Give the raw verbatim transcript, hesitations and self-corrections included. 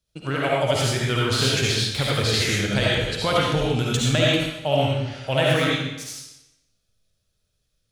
obviously the researchers cover this issue in the paper. It's quite important that to make on, on every